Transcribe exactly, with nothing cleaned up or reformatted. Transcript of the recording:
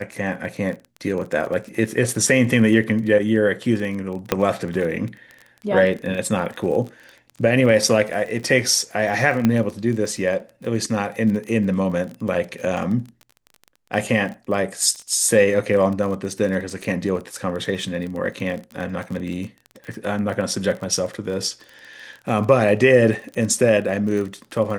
I can't I can't deal with that. Like it's it's the same thing that you're that you're accusing the, the left of doing, yeah. right? And it's not cool. But anyway, so like I, it takes I, I haven't been able to do this yet, at least not in the, in the moment. Like um, I can't like say okay, well I'm done with this dinner because I can't deal with this conversation anymore. I can't. I'm not going to be. I'm not going to subject myself to this. Um, but I did instead. I moved twelve hundred